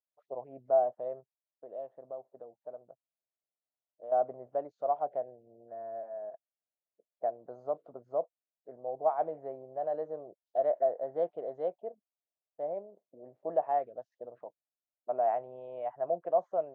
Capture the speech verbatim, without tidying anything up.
رهيب بقى فاهم، في الآخر بقى وكده والكلام ده. آآ بالنسبة لي الصراحة كان كان بالضبط، بالضبط الموضوع عامل زي إن أنا لازم أر أ أذاكر، أذاكر فاهم، وكل حاجة بس كده مش أكتر. والّا يعني إحنا ممكن أصلًا